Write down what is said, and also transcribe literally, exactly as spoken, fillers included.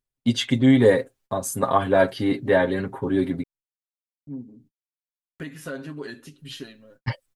içgüdüyle aslında ahlaki değerlerini koruyor gibi. Hı hı. Peki sence bu etik bir şey mi?